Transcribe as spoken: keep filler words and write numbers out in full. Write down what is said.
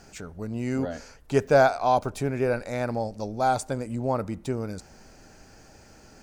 When you right. get that opportunity at an animal, the last thing that you want to be doing is